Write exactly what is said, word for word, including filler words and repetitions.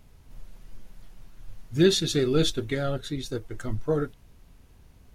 This is a list of galaxies that become prototypes